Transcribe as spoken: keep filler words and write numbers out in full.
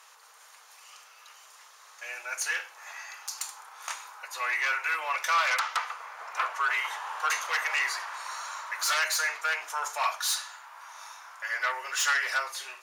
And that's it. That's all you got to do on a kayak. They're pretty, pretty quick and easy. Exact same thing for a fox. And now we're going to show you how to